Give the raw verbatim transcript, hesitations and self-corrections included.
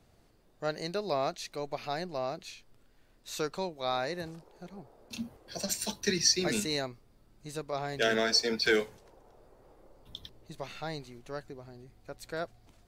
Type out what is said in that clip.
Run into launch, go behind launch, circle wide, and head home. How the fuck did he see me? I see him. He's up behind yeah, you. Yeah, I know, I see him too. He's behind you, directly behind you. Got the scrap?